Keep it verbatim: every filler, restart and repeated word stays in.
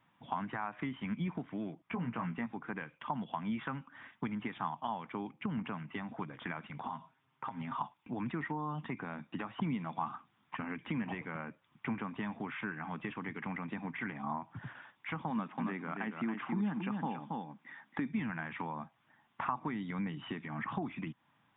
皇家飞行医护服务重症监护科的汤姆黄医生为您介绍澳洲重症监护的治疗情况。汤姆您好，我们就说这个比较幸运的话，主要是进了这个重症监护室，然后接受这个重症监护治疗之后呢，从这个 I C U 出院之后，对病人来说，他会有哪些，比方说后续的